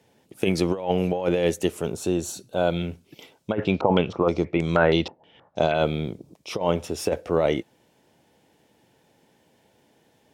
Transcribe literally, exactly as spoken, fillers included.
things are wrong, why there's differences, um, making comments like have been made, um, trying to separate